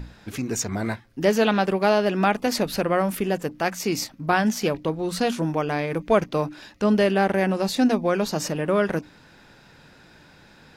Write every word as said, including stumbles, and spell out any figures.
el fin de semana. Desde la madrugada del martes se observaron filas de taxis, vans y autobuses rumbo al aeropuerto, donde la reanudación de vuelos aceleró el retorno